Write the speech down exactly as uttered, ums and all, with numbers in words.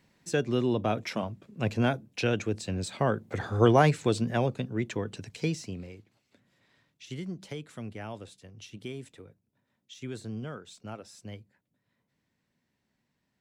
said little about Trump. I cannot judge what's in his heart, but her life was an eloquent retort to the case he made. She didn't take from Galveston, she gave to it. She was a nurse, not a snake.